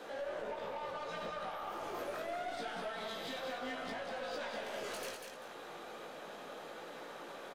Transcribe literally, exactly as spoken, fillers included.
Separation, just a few tenths of a second.